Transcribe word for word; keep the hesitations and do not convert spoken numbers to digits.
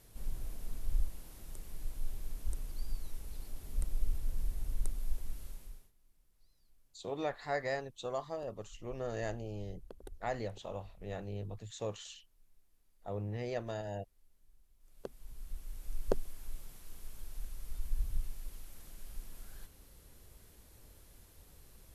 بس اقول لك حاجه، يعني بصراحه يا برشلونه يعني عاليه بصراحه، يعني ما تخسرش، او ان هي ما.